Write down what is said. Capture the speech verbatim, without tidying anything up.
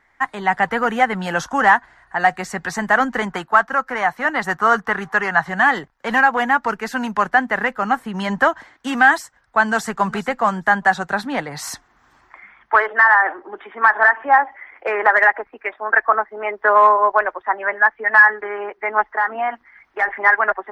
en la categoría de miel oscura, a la que se presentaron treinta y cuatro creaciones de todo el territorio nacional. Enhorabuena, porque es un importante reconocimiento y más cuando se compite con tantas otras mieles. Pues nada, muchísimas gracias. Eh, la verdad que sí que es un reconocimiento, bueno, pues a nivel nacional de, de nuestra miel, y al final, bueno, pues